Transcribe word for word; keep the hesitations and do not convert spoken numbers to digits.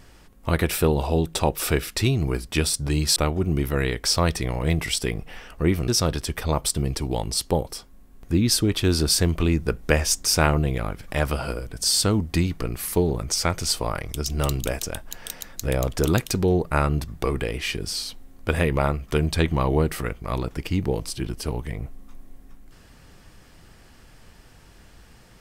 I could fill a whole top fifteen with just these. That wouldn't be very exciting or interesting, or even decided to collapse them into one spot. These switches are simply the best sounding I've ever heard. It's so deep and full and satisfying, there's none better. They are delectable and bodacious. But hey man, don't take my word for it, I'll let the keyboards do the talking.